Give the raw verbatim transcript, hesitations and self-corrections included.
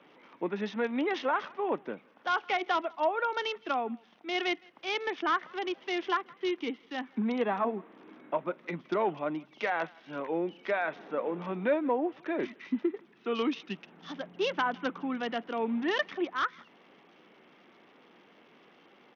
Und das ist mir nie schlecht geworden. Das geht aber auch nur im Traum. Mir wird immer schlecht, wenn ich zu viel Schleckzeug esse. Mir auch. Aber im Traum habe ich gegessen und gegessen und habe nicht mehr aufgehört. So lustig. Also ich fände es so cool, wenn der Traum wirklich echt